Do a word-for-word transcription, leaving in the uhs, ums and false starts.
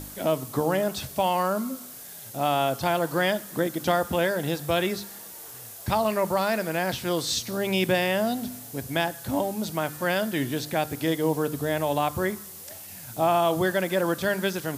of Grant Farm. Uh, Tyler Grant, great guitar player, and his buddies. Colin O'Brien and the Nashville Stringy Band with Matt Combs, my friend, who just got the gig over at the Grand Ole Opry. Uh, we're going to get a return visit from